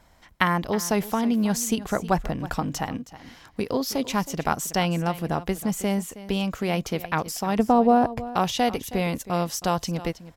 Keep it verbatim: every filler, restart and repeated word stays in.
and also and finding also your secret, your secret weapon, weapon content. content. We also we chatted also about staying in love with our businesses, being creative outside of our work, our shared experience of starting a business.